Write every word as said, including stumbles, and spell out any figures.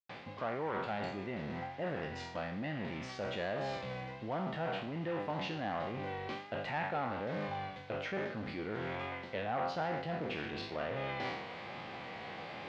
Prioritize within, evidenced by amenities such as one-touch window functionality, a tachometer, a trip computer, an outside temperature display,